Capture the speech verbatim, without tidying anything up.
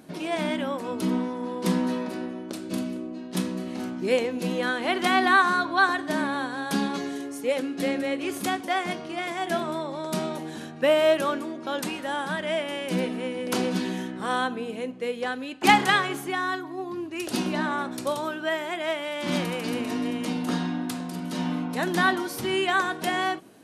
quiero. Que mi ángel de la guarda siempre me dice te quiero, pero nunca olvidaré a mi gente y a mi tierra, y si algún día volveré, que Andalucía te